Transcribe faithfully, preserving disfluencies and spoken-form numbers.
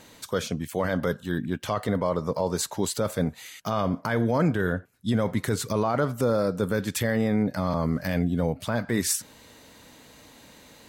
this question beforehand, but you're you're talking about all this cool stuff. And um, I wonder, you know, because a lot of the, the vegetarian um, and, you know, plant-based